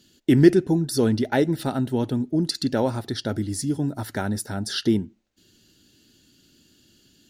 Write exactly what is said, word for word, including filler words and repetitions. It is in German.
Im Mittelpunkt sollen die Eigenverantwortung und die dauerhafte Stabilisierung Afghanistans stehen.